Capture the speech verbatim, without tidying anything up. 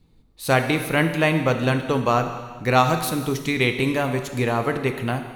ਸਾਡੀ front line ਬਦਲਣ ਤੋਂ ਬਾਅਦ ਗ੍ਰਾਹਕ ਸੰਤੁਸ਼ਟੀ ਰੇਟਿੰਗਾਂ ਵਿੱਚ ਗਿਰਾਵਟ ਦੇਖਣਾ